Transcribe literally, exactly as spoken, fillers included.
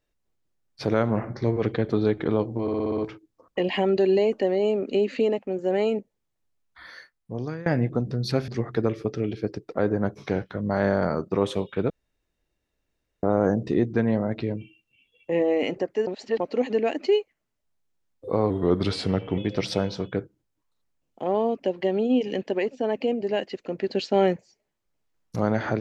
السلام ورحمة الله وبركاته، ازيك؟ ايه الأخبار؟ الحمد لله تمام. ايه فينك من زمان؟ والله يعني كنت مسافر روح كده الفترة اللي فاتت، قاعد هناك كان معايا دراسة وكده. فأنت ايه الدنيا معاك يعني؟ آه، انت بتدرس في مطروح دلوقتي؟ اه، بدرس هناك كمبيوتر ساينس وكده. اه طب جميل، انت بقيت سنة كام دلوقتي في كمبيوتر ساينس؟ وأنا